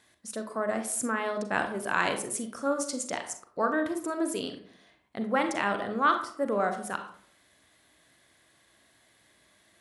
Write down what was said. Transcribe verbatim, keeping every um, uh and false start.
Mister Cordyce smiled about his eyes as he closed his desk, ordered his limousine, and went out and locked the door of his office.